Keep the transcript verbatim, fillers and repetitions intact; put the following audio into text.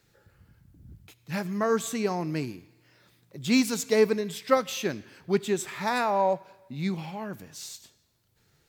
Have mercy on me. Jesus gave an instruction, which is how you harvest.